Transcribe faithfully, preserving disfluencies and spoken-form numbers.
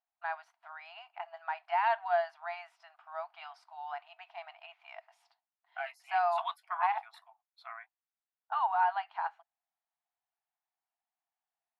when I was three, and then my dad was raised in parochial school, and he became an atheist. I see. So, so what's parochial I, school? Sorry. Oh, I like Catholic.